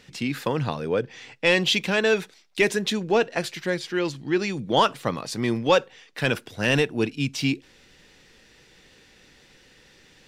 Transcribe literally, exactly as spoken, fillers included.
T, Phone Hollywood, and she kind of gets into what extraterrestrials really want from us. I mean, what kind of planet would E T